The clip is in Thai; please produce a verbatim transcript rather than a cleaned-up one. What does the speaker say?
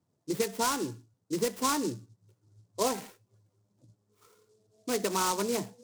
รีเซพชันรีเซพชันโอ้ยไม่จะมาวันเนี้ย